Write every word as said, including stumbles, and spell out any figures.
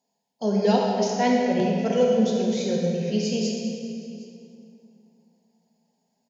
El lloc està en perill per la construcció d'edificis.